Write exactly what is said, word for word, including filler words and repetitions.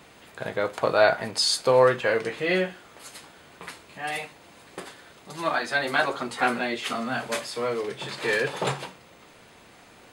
Gonna go put that in storage over here. Okay. Doesn't look like there's any metal contamination on that whatsoever, which is good.